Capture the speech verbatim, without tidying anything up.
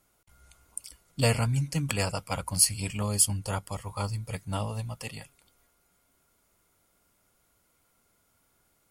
La herramienta empleada para conseguirlo es un trapo arrugado impregnado de material.